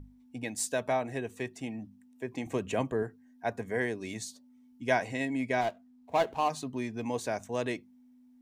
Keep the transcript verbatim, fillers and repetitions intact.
He can step out and hit a fifteen, fifteen-foot jumper at the very least. You got him. You got quite possibly the most athletic